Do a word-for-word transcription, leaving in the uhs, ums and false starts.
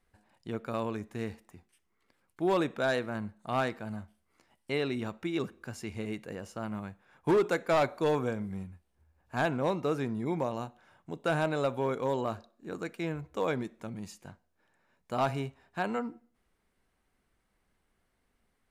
joka oli tehty. Puolipäivän aikana Elia pilkkasi heitä ja sanoi, huutakaa kovemmin. Hän on tosin Jumala, mutta hänellä voi olla jotakin toimittamista. Tahi hän on